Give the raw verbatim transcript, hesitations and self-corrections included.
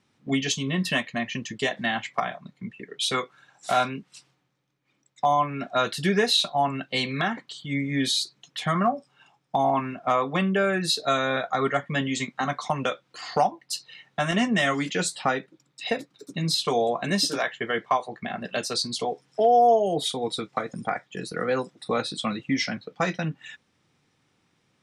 we just need an internet connection to get NashPi on the computer. So um, on uh, to do this, on a Mac, you use the terminal. On uh, Windows, uh, I would recommend using Anaconda Prompt. And then in there, we just type pip install, and this is actually a very powerful command that lets us install all sorts of Python packages that are available to us. It's one of the huge strengths of Python.